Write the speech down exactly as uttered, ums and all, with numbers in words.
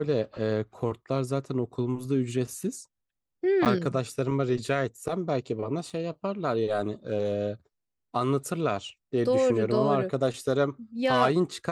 Böyle e, kortlar zaten okulumuzda ücretsiz. Hmm. Arkadaşlarıma rica etsem belki bana şey yaparlar yani e, anlatırlar diye Doğru düşünüyorum ama doğru. arkadaşlarım Ya hain çıkar